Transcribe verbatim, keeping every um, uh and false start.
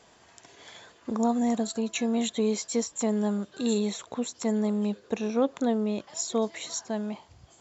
главное различие между естественным и искусственными природными сообществами